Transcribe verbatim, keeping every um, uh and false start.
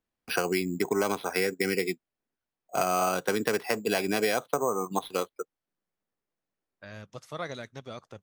مشاغبين، دي كلها مسرحيات جميله جدا. آه طب انت بتحب الاجنبي اكتر ولا المصري اكتر؟ أه بتفرج على اجنبي اكتر.